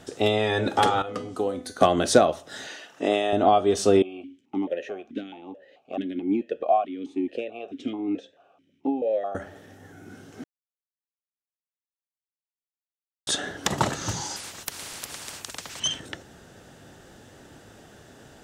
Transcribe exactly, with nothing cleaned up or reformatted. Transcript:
and I'm going to call myself. And obviously, I'm not going to show you the dial, and I'm going to mute the audio so you can't hear the tones or...